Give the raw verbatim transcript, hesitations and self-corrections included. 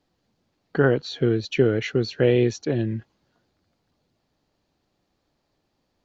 Gertz, who is Jewish, was raised in